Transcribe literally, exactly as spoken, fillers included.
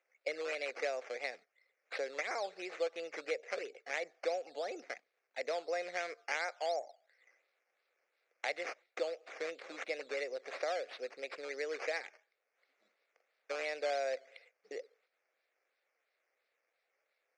in the N H L for him. So now he's looking to get paid, and I don't blame him. I don't blame him at all. I just don't think he's going to get it with the Stars, which makes me really sad. And uh,